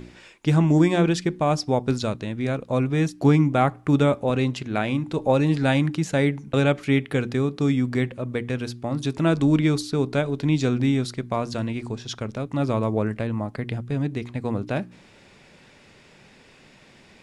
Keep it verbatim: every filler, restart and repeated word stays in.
कि हम moving average के पास वापस जाते हैं, we are always going back to the orange line. तो ऑरेंज लाइन की साइड अगर आप ट्रेड करते हो तो you get a better response. जितना दूर ये उससे होता है उतनी जल्दी ये उसके पास जाने की कोशिश करता है, उतना ज़्यादा वॉलेटाइल मार्केट यहाँ पे हमें देखने को मिलता है।